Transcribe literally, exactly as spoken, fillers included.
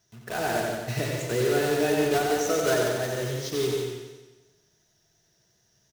Cara, essa aí vai me dar saudade, mas a gente